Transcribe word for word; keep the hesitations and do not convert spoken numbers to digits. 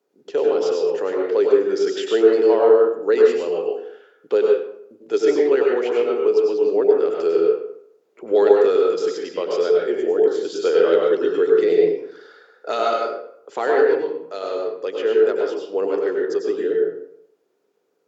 kill myself trying to play through this extremely hard rage level. But the single player portion of it was, was more than enough to warrant the, the sixty bucks that I paid for it. It's just a, a really great game. Uh, Fire Emblem, uh, like Jeremy, that was one of my favorites of the year.